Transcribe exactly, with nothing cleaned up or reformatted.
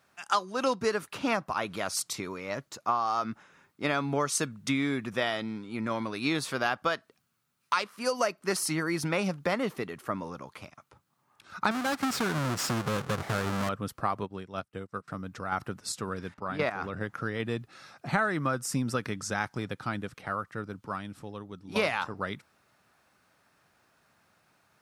a little bit of camp, I guess, to it. Um, you know, more subdued than you normally use for that. But I feel like this series may have benefited from a little camp. I mean, I can certainly see that, that Harry Mudd was probably left over from a draft of the story that Bryan yeah. Fuller had created. Harry Mudd seems like exactly the kind of character that Bryan Fuller would love yeah. to write.